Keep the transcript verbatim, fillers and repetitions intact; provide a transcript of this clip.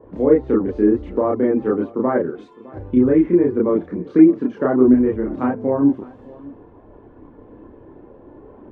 Voice services to broadband service providers. Elation is the most complete subscriber management platform